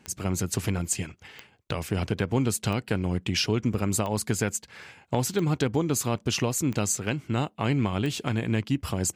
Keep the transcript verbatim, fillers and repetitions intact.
Bremse zu finanzieren. Dafür hatte der Bundestag erneut die Schuldenbremse ausgesetzt. Außerdem hat der Bundesrat beschlossen, dass Rentner einmalig eine Energiepreis